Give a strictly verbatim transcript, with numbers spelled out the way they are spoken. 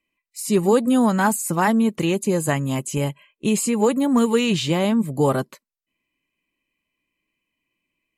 Сегодня у нас с вами третье занятие, и сегодня мы выезжаем в город.